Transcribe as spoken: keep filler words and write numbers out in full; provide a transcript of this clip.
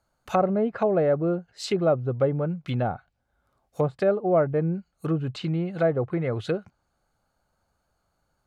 फारनै खावलायाबो सिग्लाबजोब्बायमोन बिना। Hostel warden रुजुथिनि रायदावफैनायावसो